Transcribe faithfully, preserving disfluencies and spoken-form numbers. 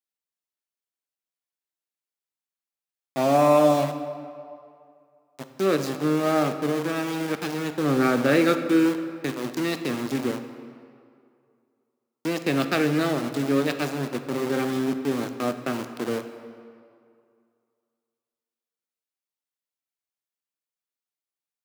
ああ、実は自分はプログラミング始めたのが大学生のいちねん生の授業。いちねん生の春の授業で初めてプログラミングっていうのを触ったんですけど、